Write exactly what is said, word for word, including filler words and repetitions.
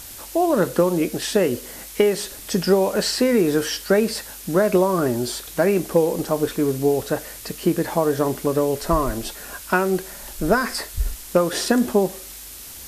All that I've done, you can see, is to draw a series of straight red lines. Very important, obviously, with water, to keep it horizontal at all times. And that, those simple